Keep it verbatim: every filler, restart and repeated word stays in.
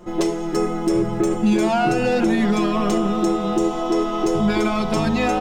Y al rigor del otoño